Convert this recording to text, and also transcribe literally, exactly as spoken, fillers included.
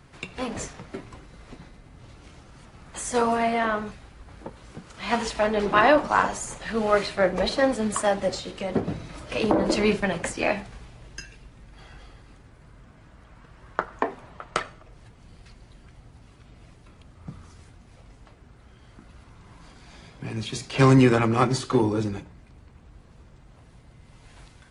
Thanks. So I, um, I had this friend in bio class who works for admissions and said that she could get you an interview for next year. Man, it's just killing you that I'm not in school, isn't it?